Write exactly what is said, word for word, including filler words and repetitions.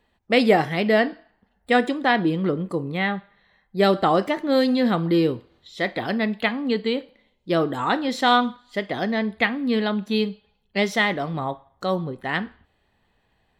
Bây giờ hãy đến, cho chúng ta biện luận cùng nhau. Dầu tội các ngươi như hồng điều, sẽ trở nên trắng như tuyết. Dầu đỏ như son, sẽ trở nên trắng như lông chiên. Ê-sai đoạn một, câu mười tám.